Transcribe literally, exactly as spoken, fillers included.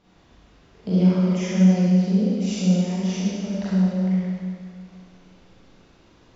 я хочу найти щенячий патруль